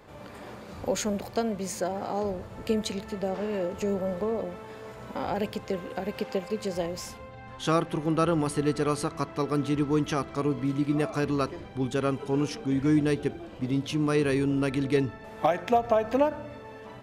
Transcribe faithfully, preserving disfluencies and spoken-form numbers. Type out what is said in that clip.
Ошондуктан биз ал кемчиликти дагы жойгонго аракеттер аракеттерди жасайбыз. Шаар тургундары маселе жаралса катталган жери боюнча аткаруу бийлигине кайрылат. Бул жаран конуш көйгөйүн айтып, биринчи май районуна келген. Айтылат, айтылат.